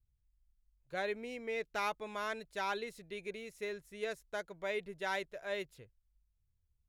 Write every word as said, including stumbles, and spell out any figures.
गर्मीमे तापमान चालीस डिग्री सेल्सियस तक बढ़ि जाइत अछि।